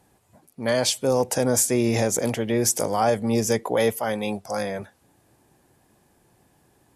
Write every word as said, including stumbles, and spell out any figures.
Nashville, Tennessee has introduced a live music wayfinding plan.